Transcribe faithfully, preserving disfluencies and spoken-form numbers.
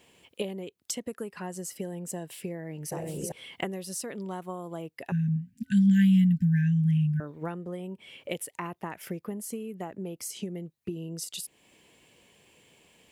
And it typically causes feelings of fear or anxiety. And there's a certain level, like um, a lion growling or rumbling. It's at that frequency that makes human beings just